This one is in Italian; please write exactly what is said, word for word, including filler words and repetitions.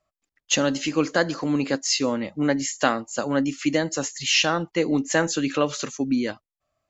C'è una difficoltà di comunicazione, una distanza, una diffidenza strisciante, un senso di claustrofobia.